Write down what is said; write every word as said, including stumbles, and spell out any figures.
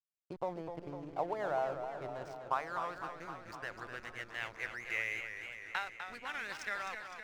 people need to be aware of in this Fire Always With News that we're living in now every day. Uh, we wanted to start off